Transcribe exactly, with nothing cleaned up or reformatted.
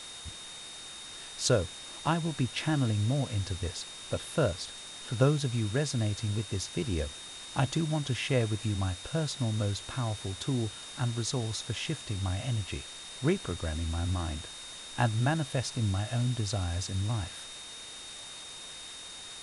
So, I will be channeling more into this, but first, for those of you resonating with this video, I do want to share with you my personal most powerful tool and resource for shifting my energy, reprogramming my mind, and manifesting my own desires in life.